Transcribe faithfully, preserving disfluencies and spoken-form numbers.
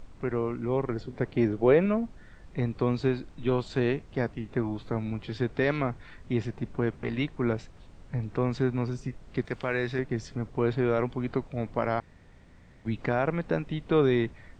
pero luego resulta que es bueno. Entonces yo sé que a ti te gusta mucho ese tema y ese tipo de películas. Entonces no sé si, ¿qué te parece? Que si me puedes ayudar un poquito como para ubicarme tantito de